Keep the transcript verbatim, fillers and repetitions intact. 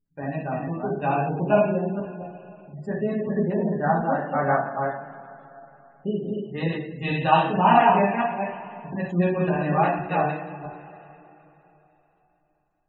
मैंने आपको चार को पकड़ लिया जैसे कुछ देर में जाल आ आ ठीक देर देर जाल से बाहर आ गया क्या इसने चूहे को धन्यवाद क्या है